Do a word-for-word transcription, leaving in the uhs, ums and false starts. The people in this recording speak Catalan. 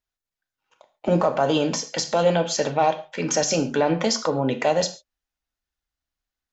Un cop a dins, es poden observar fins a cinc plantes comunicades